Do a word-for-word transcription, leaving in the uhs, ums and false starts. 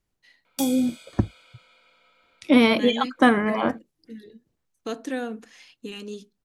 أيوة. آه، مع ايه انك اكتر؟ بقالك فترة يعني